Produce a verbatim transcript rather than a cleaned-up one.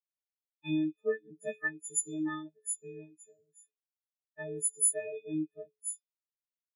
An important difference is the amount of experiences. I used to say inputs.